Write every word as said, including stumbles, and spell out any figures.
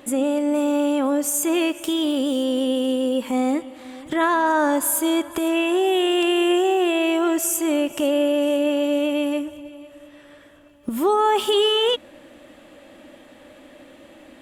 ज़िलें उसकी हैं, रास्ते उसके, वो ही